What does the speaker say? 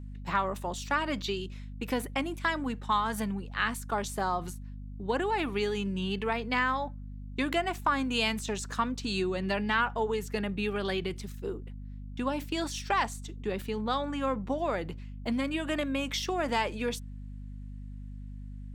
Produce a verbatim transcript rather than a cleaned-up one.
powerful strategy because anytime we pause and we ask ourselves, what do I really need right now? You're going to find the answers come to you, and they're not always going to be related to food. Do I feel stressed? Do I feel lonely or bored? And then you're going to make sure that you're